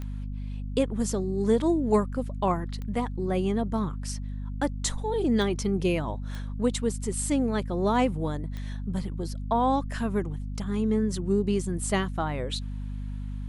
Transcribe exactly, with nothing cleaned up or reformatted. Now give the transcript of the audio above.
It was a little work of art that lay in a box, a toy nightingale, which was to sing like a live one, but it was all covered with diamonds, rubies, and sapphires.